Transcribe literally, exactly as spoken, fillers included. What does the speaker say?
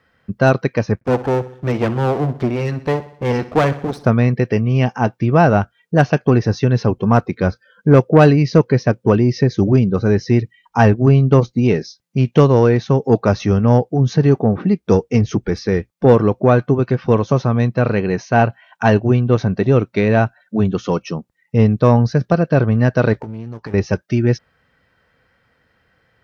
Comentarte que hace poco me llamó un cliente el cual justamente tenía activada las actualizaciones automáticas, lo cual hizo que se actualice su Windows, es decir, al Windows diez, y todo eso ocasionó un serio conflicto en su P C, por lo cual tuve que forzosamente regresar al Windows anterior, que era Windows ocho. Entonces, para terminar, te recomiendo que desactives